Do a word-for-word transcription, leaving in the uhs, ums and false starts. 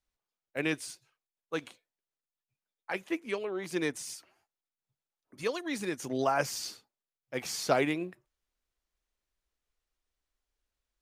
And it's like, I think the only reason it's the only reason it's less exciting